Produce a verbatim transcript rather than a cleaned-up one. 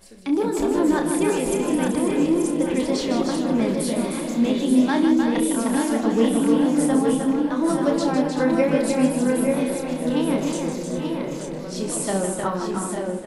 And no, I'm not serious because I don't use the traditional implement making money based on a way of being someone, all of which are for various reasons can't. She's so dumb. She's so